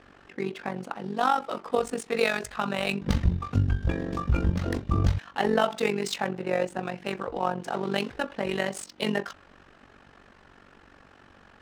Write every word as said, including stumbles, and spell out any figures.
Three trends I love. Of course this video is coming. I love doing these trend videos. They're my favorite ones. I will link the playlist in the